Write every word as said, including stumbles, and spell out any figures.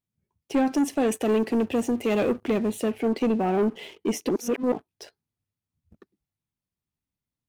Teaterns föreställning kunde presentera upplevelser från tillvaron i stort och smått.